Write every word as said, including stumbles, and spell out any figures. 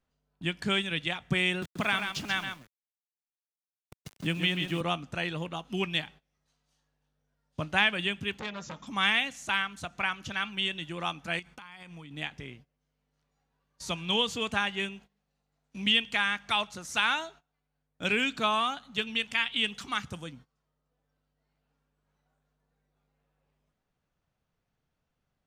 ยังเคยระยะเปลพรำชนะยังมีอยู่รอมไตรละหดอกบุญเนี่ยปัจจัยแบบยังเปรียบเทียบในสังคมสามสัปรำชนะมีอยู่รอมไตรตายมวยเนี่ยทีสำนวนสัวทายังมีการเกาศสาหรือก็ยังมีการเอียนขมาตะวิง